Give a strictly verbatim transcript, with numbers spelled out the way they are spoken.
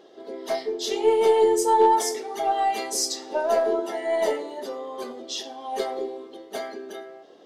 Jesus Christ, her little child.